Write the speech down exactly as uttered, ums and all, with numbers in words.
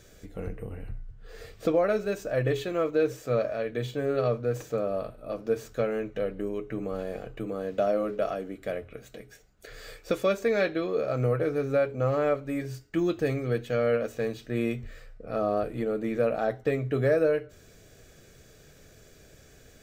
we're gonna do here. So what does this addition of this uh, addition of this uh, of this current uh, do to my uh, to my diode I V characteristics? So first thing I do uh, notice is that now I have these two things which are essentially uh, you know, these are acting together